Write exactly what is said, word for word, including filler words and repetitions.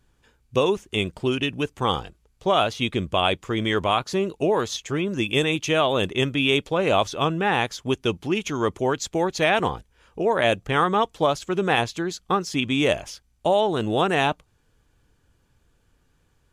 Both included with Prime. Plus, you can buy Premier Boxing or stream the N H L and N B A playoffs on Max with the Bleacher Report Sports add-on, or add Paramount Plus for the Masters on C B S. All in one app.